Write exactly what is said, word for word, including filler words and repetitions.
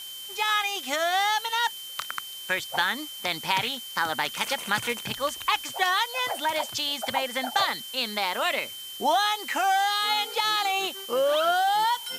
Johnny coming up. First bun, then patty, followed by ketchup, mustard, pickles, extra onions, lettuce, cheese, tomatoes, and bun. In that order. One crying Johnny. Whoop.